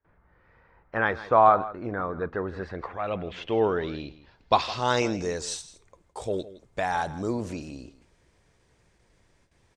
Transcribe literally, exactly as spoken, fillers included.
And I saw, you know, that there was this incredible story behind this cult bad movie.